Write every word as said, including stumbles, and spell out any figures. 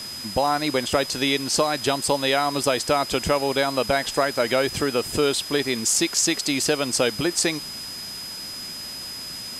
Blarney went straight to the inside, jumps on the arm as they start to travel down the back straight. They go through the first split in six sixty-seven, so blitzing